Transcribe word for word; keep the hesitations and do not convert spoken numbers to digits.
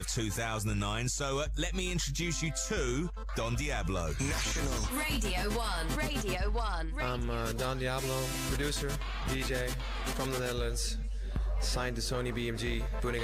two thousand nine, so uh, let me introduce you to Don Diablo. National Radio One. Radio One. I'm uh, Don Diablo, producer, D J from the Netherlands, signed to Sony B M G, putting